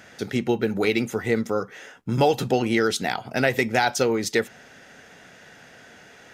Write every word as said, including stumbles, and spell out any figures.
and people have been waiting for him for multiple years now. And I think that's always different.